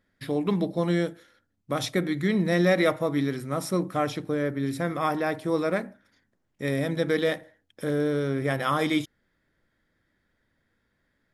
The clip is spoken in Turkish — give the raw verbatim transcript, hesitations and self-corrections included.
oldum. Bu konuyu başka bir gün neler yapabiliriz, nasıl karşı koyabiliriz hem ahlaki olarak e, hem de böyle e, yani aile